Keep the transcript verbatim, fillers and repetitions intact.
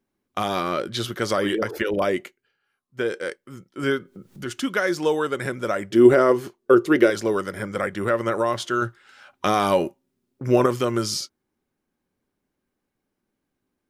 uh, just because I, I feel like the, the there's two guys lower than him that I do have, or three guys lower than him that I do have in that roster. Uh, one of them is